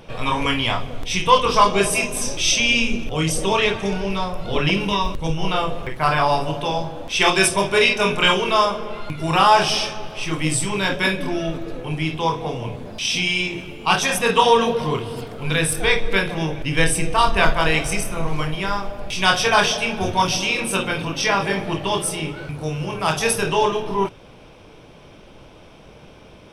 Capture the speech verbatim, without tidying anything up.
în România. Și totuși au găsit și o istorie comună, o limbă comună pe care au avut-o și au descoperit împreună un curaj și o viziune pentru un viitor comun. Și aceste două lucruri, un respect pentru diversitatea care există în România și în același timp o conștiință pentru ce avem cu toții în comun, aceste două lucruri